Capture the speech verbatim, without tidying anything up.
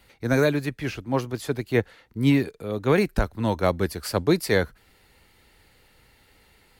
Иногда люди пишут, может быть, все-таки не говорить так много об этих событиях,